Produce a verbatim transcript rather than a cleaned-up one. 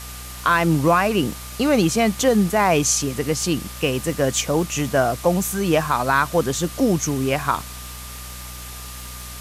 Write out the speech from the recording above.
I'm writing， 因为你现在正在写这个信给这个求职的公司也好啦，或者是雇主也好。